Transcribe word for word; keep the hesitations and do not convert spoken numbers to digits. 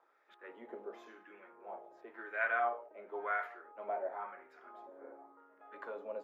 that you can pursue doing once. Figure that out and go after it, no matter how many times you fail. Because when it's